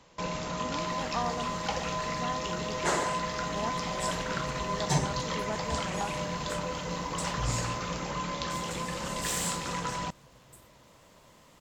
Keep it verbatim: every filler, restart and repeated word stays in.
Benim de ağlamak güzel değil. Hayat hayat. Böyle hayatı uzak ve hayat.